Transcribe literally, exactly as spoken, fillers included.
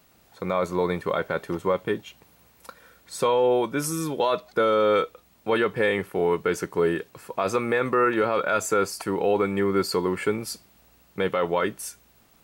So now it's loading to iPad two's webpage. So this is what the what you're paying for basically. As a member, you have access to all the newest solutions made by Whites.